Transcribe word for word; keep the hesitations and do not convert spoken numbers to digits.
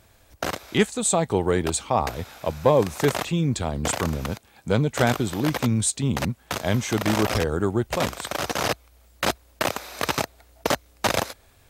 If the cycle rate is high, above fifteen times per minute, then the trap is leaking steam and should be repaired or replaced.